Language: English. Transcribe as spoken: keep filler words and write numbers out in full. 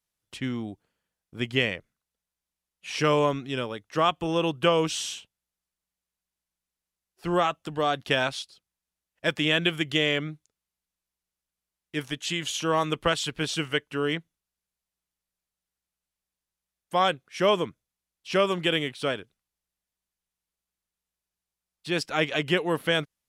to the game. Show them, you know, like drop a little dose throughout the broadcast. At the end of the game, if the Chiefs are on the precipice of victory, fine, show them. Show them getting excited. Just, I, I get where fans